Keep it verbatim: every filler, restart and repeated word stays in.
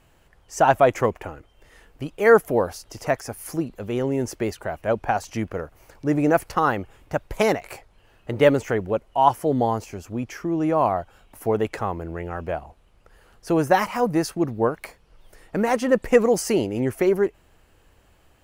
Sci-fi trope time. The Air Force detects a fleet of alien spacecraft out past Jupiter, leaving enough time to panic and demonstrate what awful monsters we truly are before they come and ring our bell. So is that how this would work? Imagine a pivotal scene in your favorite